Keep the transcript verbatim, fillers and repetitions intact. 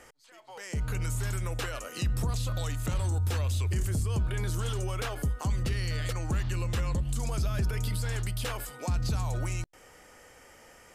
Couldn't have said it no better. He pressure or he federal pressure. If it's up, then it's really whatever. I'm gay, ain't no regular metal. Too much ice, they keep saying be careful. Watch out, we ain't